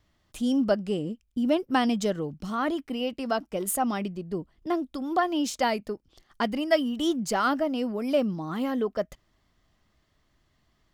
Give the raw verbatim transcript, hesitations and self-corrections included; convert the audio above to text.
Theme ಬಗ್ಗೆ event ಮ್ಯಾನೇಜರ್ರು ಭಾರಿ creative ಆಗ್ ಕೆಲ್ಸ ಮಾಡಿದ್ದಿದ್ದು ನಂಗ್ ತುಂಬಾನೇ ಇಷ್ಟ ಆಯ್ತು. ಅದ್ರಿಂದ ಇಡೀ ಜಾಗನೇ ಒಳ್ಳೆ ಮಾಯಾಲೋಕದ್